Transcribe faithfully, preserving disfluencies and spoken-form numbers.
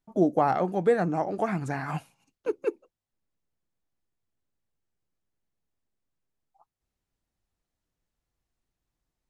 củ quả ông có biết là nó cũng có hàng rào.